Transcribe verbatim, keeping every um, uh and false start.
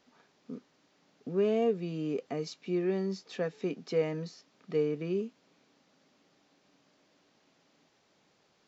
where we experience traffic jams daily